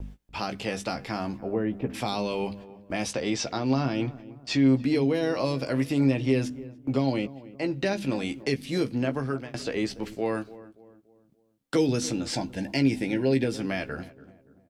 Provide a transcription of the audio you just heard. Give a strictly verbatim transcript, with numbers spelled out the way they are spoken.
podcast dot com, where you could follow Master Ace online to be aware of everything that he has going. And definitely, if you have never heard Master Ace before, go listen to something, anything. It really doesn't matter.